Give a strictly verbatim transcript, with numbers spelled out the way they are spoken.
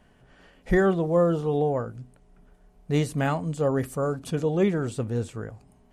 Hear the words of the Lord. These mountains are referred to the leaders of Israel.